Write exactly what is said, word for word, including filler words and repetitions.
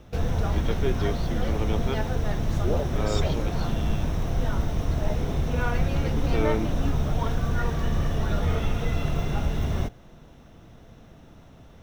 Tout à fait, c'est aussi ce que j'aimerais bien faire. Euh, sur les Écoute, euh...